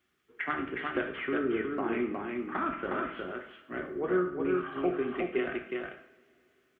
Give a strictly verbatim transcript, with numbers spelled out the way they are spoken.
trying to step through the buying buying process, right? What are what are hoping to get?